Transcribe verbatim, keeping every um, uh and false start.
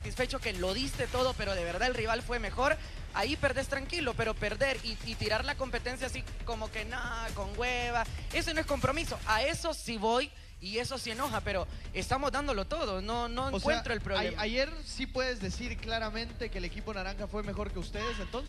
satisfecho que lo diste todo, pero de verdad el rival fue mejor, ahí perdés tranquilo, pero perder y, y tirar la competencia así como que nada, con hueva, eso no es compromiso. A eso sí voy y eso sí enoja, pero estamos dándolo todo, no, no encuentro sea, el problema. A, ayer sí puedes decir claramente que el equipo naranja fue mejor que ustedes, entonces.